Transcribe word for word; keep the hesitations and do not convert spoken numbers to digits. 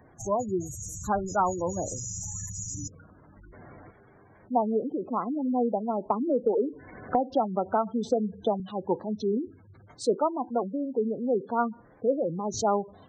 所以thân rau ngỗ nghệ. Bà Nguyễn Thị Khả năm nay đã ngoài tám mươi tuổi, có chồng và con hy sinh trong hai cuộc kháng chiến. Sự có mặt động viên của những người con, thế hệ mai sau